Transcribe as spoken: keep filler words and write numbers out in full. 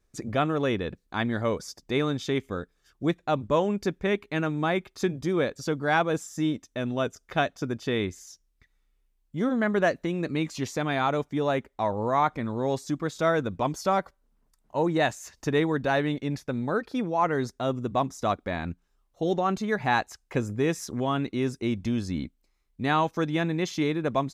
Gun Related. I'm your host, Dalen Schaefer, with a bone to pick and a mic to do it. So grab a seat and let's cut to the chase. You remember that thing that makes your semi-auto feel like a rock and roll superstar, the bump stock? Oh yes, today we're diving into the murky waters of the bump stock ban. Hold on to your hats, because this one is a doozy. Now, for the uninitiated, a bump